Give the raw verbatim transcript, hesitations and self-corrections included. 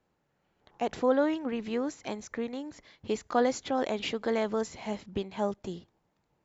at following reviews and screenings his cholesterol and sugar levels have been healthy